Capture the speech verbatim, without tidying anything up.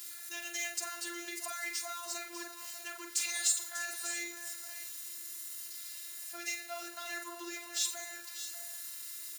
Then in the end times there would be fiery trials that would, that would test our faith. And we need to know that not every believer is spared.